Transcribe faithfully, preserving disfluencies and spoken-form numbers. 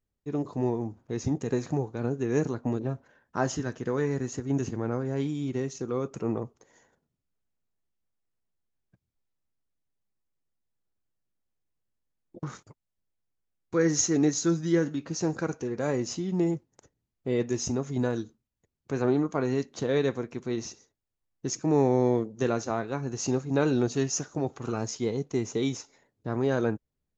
Dieron como ese interés, como ganas de verla, como ya, ah, sí, la quiero ver, ese fin de semana voy a ir, eso, lo otro, no. Pues en estos días vi que está en cartelera de cine, eh, Destino Final. Pues a mí me parece chévere porque pues es como de la saga Destino Final, no sé, está como por las siete seis ya muy adelante.